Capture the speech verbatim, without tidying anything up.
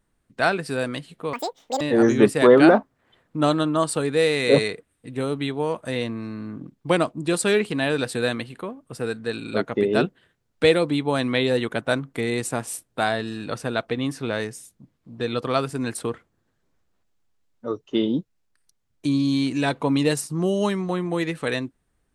capital, de Ciudad de México, ¿Así? ¿Bien? eh, a ¿Eres de vivirse acá. Puebla? No, no, no, soy Oh, de... Yo vivo en... Bueno, yo soy originario de la Ciudad de México, o sea, de, de la ok. capital, pero vivo en Mérida, Yucatán, que es hasta el... O sea, la península es... Del otro lado es en el sur. Ok. Y la comida es muy, muy, muy diferente.